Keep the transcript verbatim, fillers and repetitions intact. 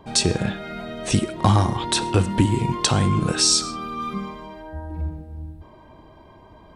The art of being timeless.